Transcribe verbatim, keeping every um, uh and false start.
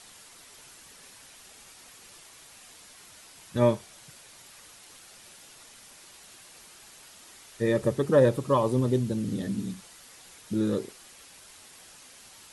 اه، هي كفكرة، هي فكرة عظيمة جدا يعني.